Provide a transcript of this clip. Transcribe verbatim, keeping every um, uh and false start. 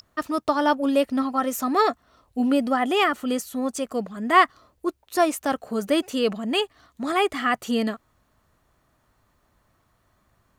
आफ्नो तलब उल्लेख नगरेसम्म उम्मेद्वारले आफूले सोचेको भन्दा उच्च स्तर खोज्दै थिए भन्ने मलाई थाहा थिएन।